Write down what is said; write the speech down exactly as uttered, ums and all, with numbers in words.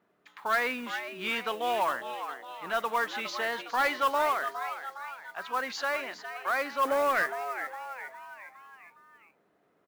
Praise ye the Lord. In other words, he says, praise the Lord. That's what he's saying. Praise the Lord.